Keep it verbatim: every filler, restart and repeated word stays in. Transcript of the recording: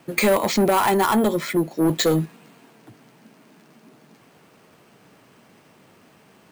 Okay, offenbar eine andere Flugroute.